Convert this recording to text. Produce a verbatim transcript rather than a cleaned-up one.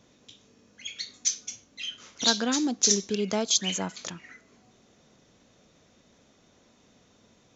программа телепередач на завтра